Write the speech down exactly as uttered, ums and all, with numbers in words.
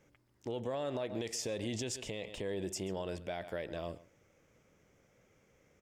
LeBron, like Nick said, he just can't carry the team on his back right now.